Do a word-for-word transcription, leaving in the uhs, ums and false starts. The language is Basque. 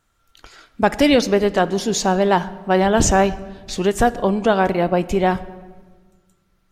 Bakterioz beteta duzu sabela, baina lasai, zuretzat onuragarriak baitira.